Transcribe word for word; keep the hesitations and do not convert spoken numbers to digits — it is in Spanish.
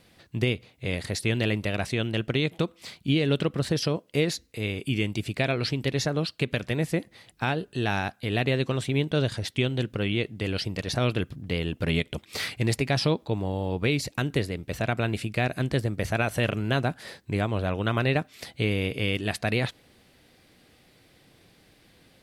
de eh, gestión de la integración del proyecto, y el otro proceso es eh, identificar a los interesados, que pertenece al la, el área de conocimiento de gestión del proye- de los interesados del, del proyecto. En este caso, como veis, antes de empezar a planificar, antes de empezar a hacer nada, digamos de alguna manera, eh, eh, las tareas